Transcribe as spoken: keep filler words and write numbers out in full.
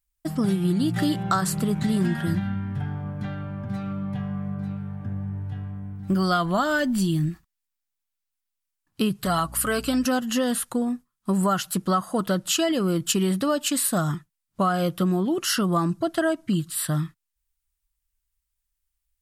светлой великой Астрид Линдгрен. Глава один. Итак, фрекен Джорджеску, ваш теплоход отчаливает через два часа, поэтому лучше вам поторопиться.